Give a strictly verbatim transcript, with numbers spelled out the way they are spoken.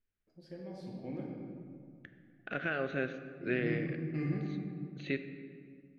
¿Cómo se llama? ¿Sukuna? Ajá, o sea, es, eh, Ujú, s- ujú. sí,